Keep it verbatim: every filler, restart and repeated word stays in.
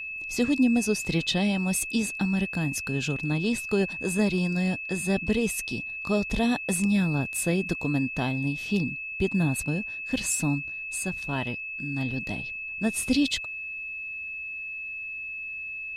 Сьогодні ми зустрічаємось із американською журналісткою Заріною Забрискі, котра зняла цей документальний фільм під назвою «Херсон. Сафарі на людей». Над стрічкою